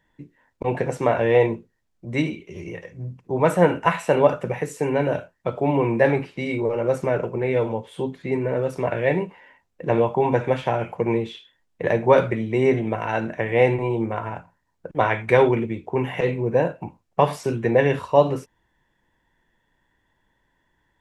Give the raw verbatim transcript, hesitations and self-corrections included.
ممكن اسمع اغاني دي. ومثلا احسن وقت بحس ان انا بكون مندمج فيه وانا بسمع الاغنيه ومبسوط فيه ان انا بسمع اغاني، لما اكون بتمشى على الكورنيش. الاجواء بالليل مع الاغاني، مع مع الجو اللي بيكون حلو ده، افصل دماغي خالص.